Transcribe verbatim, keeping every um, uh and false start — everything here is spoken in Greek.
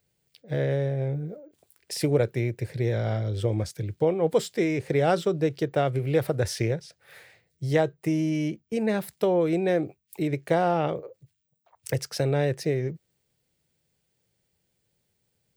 Ε, σίγουρα τη, τη χρειαζόμαστε λοιπόν, όπως τη χρειάζονται και τα βιβλία φαντασίας, γιατί είναι αυτό, είναι ειδικά έτσι ξανά έτσι